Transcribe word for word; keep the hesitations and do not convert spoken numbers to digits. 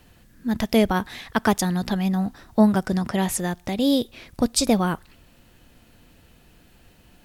まあ、例えば赤ちゃんのための音楽のクラスだったり、こっちでは